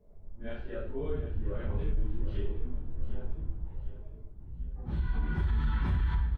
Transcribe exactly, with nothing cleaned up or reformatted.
Merci à toi, merci vraiment.